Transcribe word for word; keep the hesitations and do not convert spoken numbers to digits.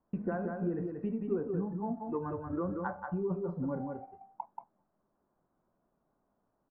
y el espíritu de flujo lo mantuvieron activo hasta su muerte.